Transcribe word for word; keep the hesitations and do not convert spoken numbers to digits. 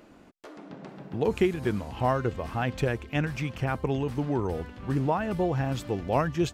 Located in the heart of the high-tech energy capital of the world, Reliable has the largest